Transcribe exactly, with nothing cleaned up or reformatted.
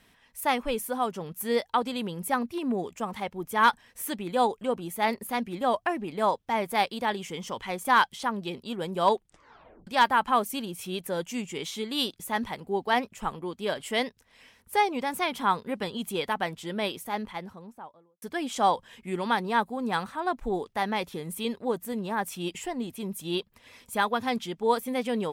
赛会四号种子奥地利名将蒂姆状态不佳，四比六、六比三、三比六、二比六败在意大利选手拍下，上演一轮游。第二大炮西里奇则拒绝失利，三盘过关，闯入第二圈。在女单赛场，日本一姐大阪直美三盘横扫俄罗斯对手，与罗马尼亚姑娘哈勒普、丹麦甜心沃兹尼亚奇顺利晋级。想要观看直播，现在就扭